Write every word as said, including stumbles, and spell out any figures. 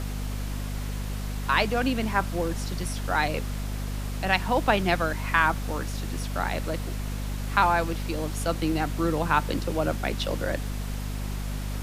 I don't even have words to describe, and I hope I never have words to describe, like, how I would feel if something that brutal happened to one of my children.